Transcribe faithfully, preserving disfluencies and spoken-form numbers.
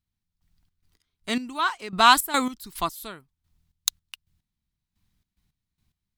Ndua ebaasa retu fa sor.